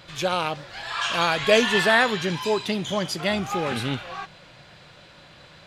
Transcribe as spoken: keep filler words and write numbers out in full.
job. Uh, Gage is averaging fourteen points a game for us. Mm-hmm.